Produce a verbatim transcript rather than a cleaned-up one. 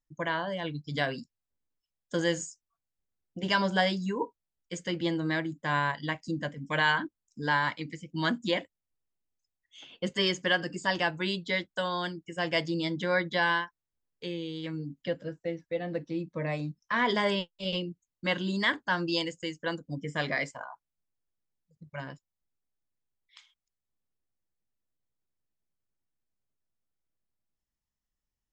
temporada de algo que ya vi. Entonces, digamos la de You, estoy viéndome ahorita la quinta temporada, la empecé como antier. Estoy esperando que salga Bridgerton, que salga Ginny and Georgia. Eh, ¿qué otra estoy esperando que vi por ahí? Ah, la de eh, Merlina también estoy esperando como que salga esa temporada.